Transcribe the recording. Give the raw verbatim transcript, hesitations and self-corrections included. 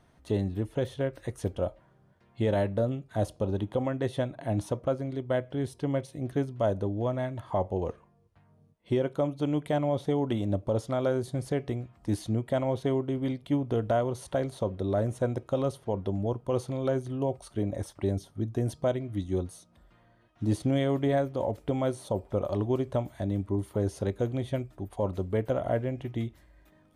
change refresh rate, et cetera. Here I done as per the recommendation, and surprisingly battery estimates increased by the one and half hour. Here comes the new canvas A O D in a personalization setting. This new canvas A O D will give the diverse styles of the lines and the colors for the more personalized lock screen experience with the inspiring visuals. This new A O D has the optimized software algorithm and improved face recognition to, for the better identity